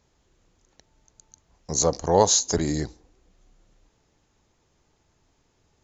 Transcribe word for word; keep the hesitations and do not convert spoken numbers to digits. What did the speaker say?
запрос три